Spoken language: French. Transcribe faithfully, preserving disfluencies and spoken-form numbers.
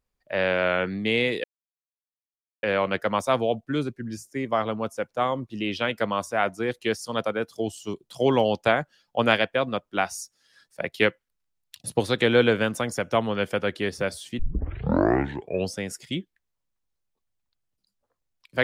Euh, mais euh, on a commencé à avoir plus de publicité vers le mois de septembre, puis les gens ils commençaient à dire que si on attendait trop, trop longtemps, on aurait perdu notre place. Fait que c'est pour ça que là, le vingt-cinq septembre, on a fait « OK, ça suffit. » On s'inscrit.